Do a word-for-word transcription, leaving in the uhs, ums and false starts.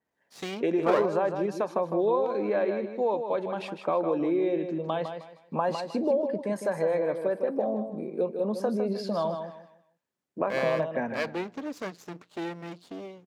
Sim, ele vai usar disso a favor e aí, pô, pode machucar o goleiro e tudo mais. Mas que bom que tem essa regra, foi até bom. Eu, eu não sabia disso, não. Bacana, é, cara. É bem interessante, assim, porque meio que